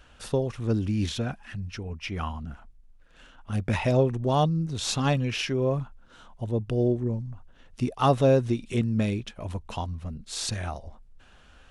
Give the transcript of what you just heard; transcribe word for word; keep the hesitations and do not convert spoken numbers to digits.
thought of Eliza and Georgiana. I beheld one the cynosure of a ballroom, the other the inmate of a convent cell.